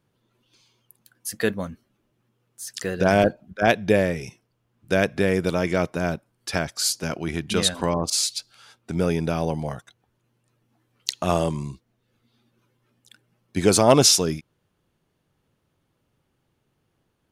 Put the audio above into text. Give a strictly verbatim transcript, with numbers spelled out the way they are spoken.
It's a good one. It's good. That that day, that day that I got that text that we had just yeah. crossed the million dollar mark. Um, because honestly,